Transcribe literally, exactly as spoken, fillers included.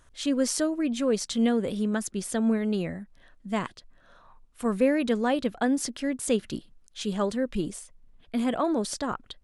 She was so rejoiced to know that he must be somewhere near, that, for very delight of unsecured safety, she held her peace, and had almost stopped,